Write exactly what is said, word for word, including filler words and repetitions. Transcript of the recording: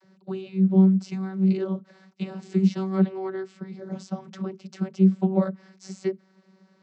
We want to reveal the official running order for Eurosong twenty twenty-four.